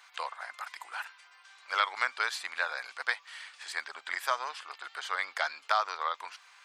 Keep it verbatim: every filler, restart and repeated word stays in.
Torra en particular. El argumento es similar en el P P. Se sienten utilizados, los del P S O E encantados de hablar con